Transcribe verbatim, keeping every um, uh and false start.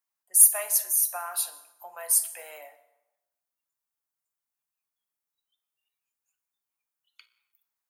The space was spartan, almost bare.